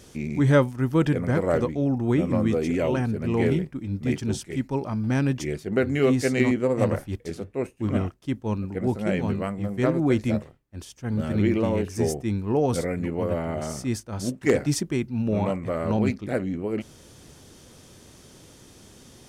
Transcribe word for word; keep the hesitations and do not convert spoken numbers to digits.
We have reverted back to the old way in which land belonging to indigenous people are managed. This is not enough yet. We will keep on working on evaluating and strengthening the existing laws in order to assist us to participate more economically.